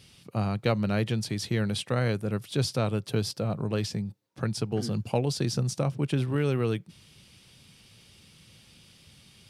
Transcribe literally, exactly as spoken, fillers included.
uh, government agencies here in Australia that have just started to start releasing principles mm. and policies and stuff, which is really, really